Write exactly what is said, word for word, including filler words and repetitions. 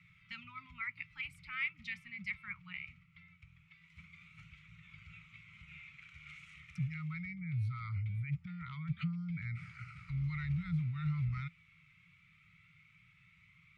The normal marketplace time, just in a different way. Yeah, my name is uh, Victor Alarcon, and what I do as a warehouse manager